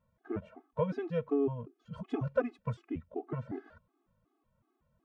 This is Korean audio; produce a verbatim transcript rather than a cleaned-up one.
그렇죠. 거기서 이제 그 속칭 헛다리 짚을 수도 있고. 그렇습니다.